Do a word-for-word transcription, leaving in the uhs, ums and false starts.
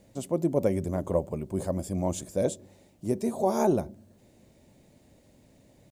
σας πω τίποτα για την Ακρόπολη που είχαμε θυμώσει χθες, γιατί έχω άλλα.